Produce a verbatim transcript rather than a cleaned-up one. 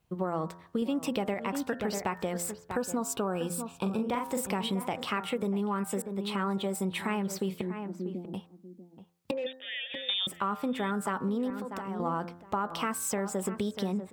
world, weaving together expert perspectives, personal stories, and in-depth discussions that capture the nuances, the challenges, and triumphs we face. Often drowns out meaningful dialogue, Bobcast serves as a beacon,